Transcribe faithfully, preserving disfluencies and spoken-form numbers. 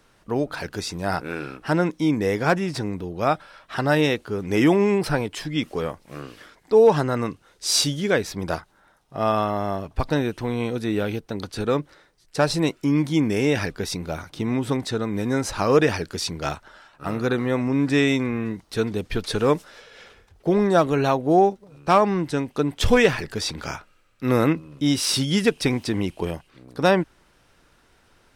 로 갈 것이냐 음. 하는 이 네 가지 정도가 하나의 그 내용상의 축이 있고요. 음. 또 하나는 시기가 있습니다. 아, 박근혜 대통령이 어제 이야기했던 것처럼 자신의 임기 내에 할 것인가, 김무성처럼 내년 사월에 할 것인가, 안 그러면 문재인 전 대표처럼 공약을 하고 다음 정권 초에 할 것인가는 이 시기적 쟁점이 있고요. 그다음에